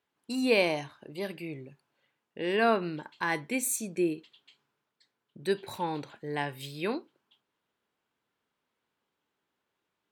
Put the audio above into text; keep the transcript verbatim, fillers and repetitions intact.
Hier, virgule, l'homme a décidé de prendre l'avion.